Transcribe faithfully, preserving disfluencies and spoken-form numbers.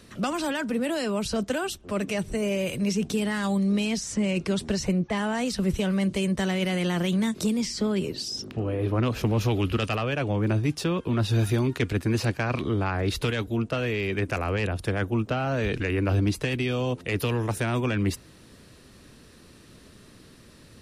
Vamos a hablar primero de vosotros, porque hace ni siquiera un mes eh, que os presentabais oficialmente en Talavera de la Reina. ¿Quiénes sois? Pues bueno, somos Ocultura Talavera, como bien has dicho, una asociación que pretende sacar la historia oculta de, de Talavera, historia oculta, de leyendas de misterio, eh, todo lo relacionado con el misterio.